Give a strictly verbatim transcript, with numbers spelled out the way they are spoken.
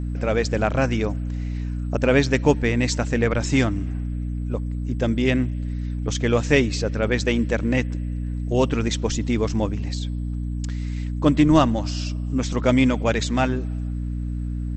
a través de la radio, a través de COPE en esta celebración, y también los que lo hacéis a través de Internet u otros dispositivos móviles. Continuamos nuestro camino cuaresmal